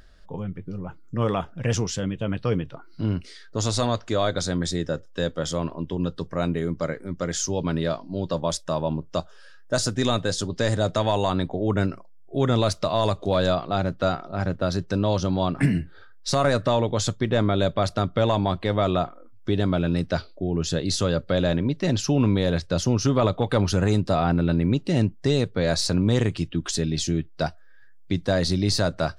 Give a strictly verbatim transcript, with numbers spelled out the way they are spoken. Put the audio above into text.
kovempi kyllä noilla resursseilla, mitä me toimitaan. Mm. Tuossa sanotkin jo aikaisemmin siitä, että T P S on, on tunnettu brändi ympäri, ympäri Suomen ja muuta vastaavaa, mutta tässä tilanteessa, kun tehdään tavallaan niin kuin uuden, uudenlaista alkua ja lähdetään, lähdetään sitten nousemaan sarjataulukossa pidemmälle ja päästään pelaamaan keväällä pidemmälle niitä kuuluisia isoja pelejä, niin miten sun mielestä, sun syvällä kokemuksen rinta-äänellä, niin miten T P S:n merkityksellisyyttä pitäisi lisätä